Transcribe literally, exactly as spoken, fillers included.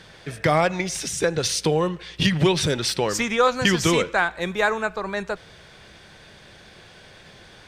If God needs to send a storm, He will send a storm. Si Dios necesita enviar una tormenta,